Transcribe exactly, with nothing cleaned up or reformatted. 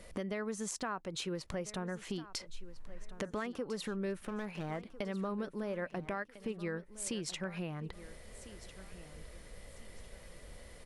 Then there was a stop and she was placed on her feet. The blanket was removed from her head, and a moment later a dark figure seized her hand.